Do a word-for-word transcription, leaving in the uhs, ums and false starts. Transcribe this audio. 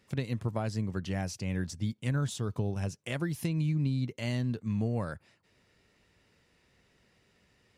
Confident improvising over jazz standards, The Inner Circle has everything you need and more.